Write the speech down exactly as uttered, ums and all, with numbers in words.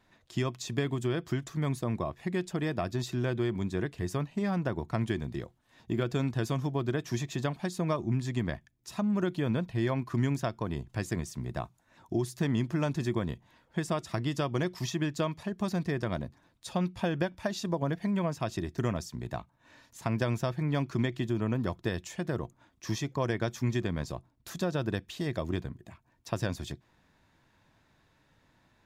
기업 지배구조의 불투명성과 회계 처리의 낮은 신뢰도의 문제를 개선해야 한다고 강조했는데요. 이 같은 대선 후보들의 주식시장 활성화 움직임에 찬물을 끼얹는 대형 금융사건이 발생했습니다. 오스템 임플란트 직원이 회사 자기 자본의 구십일 점 팔 퍼센트에 해당하는 천팔백팔십억 원을 횡령한 사실이 드러났습니다. 상장사 횡령 금액 기준으로는 역대 최대로 주식 거래가 중지되면서 투자자들의 피해가 우려됩니다. 자세한 소식